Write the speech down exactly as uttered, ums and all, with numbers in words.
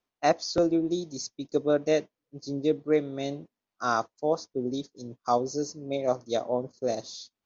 Absolutely despicable that gingerbread men are forced to live in houses made of their own flesh.